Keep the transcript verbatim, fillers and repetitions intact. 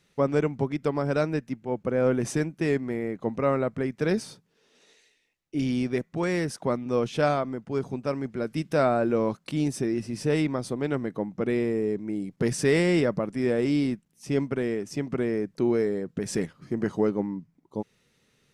cuando era un poquito más grande, tipo preadolescente, me compraron la Play tres. Y después, cuando ya me pude juntar mi platita, a los quince, dieciséis más o menos, me compré mi P C y a partir de ahí siempre, siempre tuve P C. Siempre jugué con, con